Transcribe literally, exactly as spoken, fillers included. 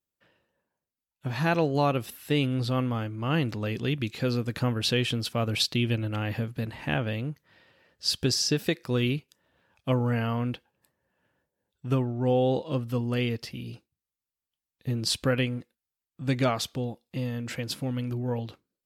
I've had a lot of things on my mind lately because of the conversations Father Stephen and I have been having, specifically around the role of the laity in spreading the gospel and transforming the world.